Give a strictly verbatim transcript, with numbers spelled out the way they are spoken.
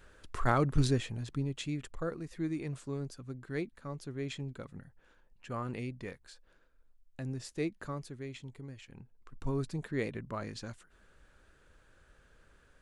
Proud position has been achieved partly through the influence of a great conservation governor, John A. Dix, and the State Conservation Commission, proposed and created by his effort.